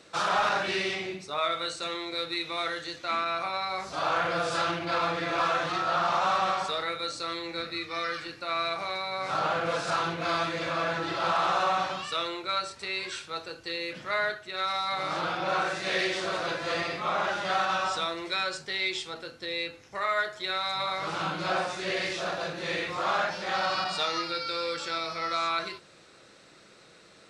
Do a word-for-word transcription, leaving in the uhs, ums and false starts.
सर्वसंग विवर्जिताः सर्वसंग विवर्जिताः सर्वसंग विवर्जिताः सर्वसंग विवर्जिताः संगस्तेष्वतते प्रत्या संगस्तेष्वतते प्रत्या संगस्तेष्वतते प्रत्या संगस्तेष्वतते प्रत्या संगदोषहराहि